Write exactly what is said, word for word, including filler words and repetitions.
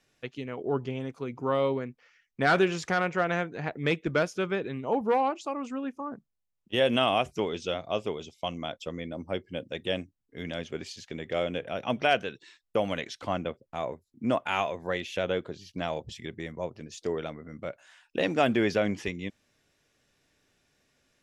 like, you know, organically grow. And now they're just kind of trying to have, ha- make the best of it. And overall, I just thought it was really fun. Yeah, no, I thought it was a, I thought it was a fun match. I mean, I'm hoping that again, who knows where this is going to go. And it, I, I'm glad that Dominic's kind of out of, not out of Ray's shadow, because he's now obviously going to be involved in the storyline with him, but let him go and do his own thing. You know?